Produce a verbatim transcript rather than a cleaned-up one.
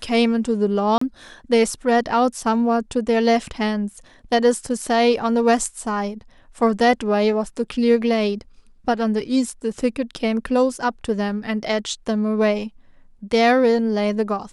came into the lawn, they spread out somewhat to their left hands, that is to say, on the west side, for that way was the clear glade, but on the east the thicket came close up to them and edged them away. Therein lay the Goth.